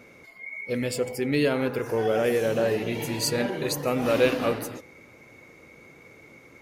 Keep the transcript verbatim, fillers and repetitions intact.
Hemezortzi mila metroko garaierara iritsi zen eztandaren hautsa.